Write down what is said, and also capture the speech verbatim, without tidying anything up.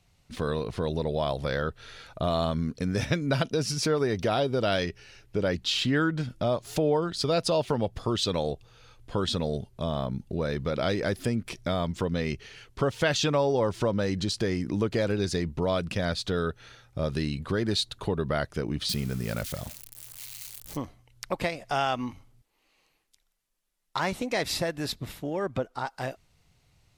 for for a little while there, um, and then not necessarily a guy that I that I cheered uh, for. So that's all from a personal personal um, way. But I, I think um, from a professional or from a just a look at it as a broadcaster, uh, the greatest quarterback that we've seen in the N F L. Hmm. Okay. Um, I think I've said this before, but I, I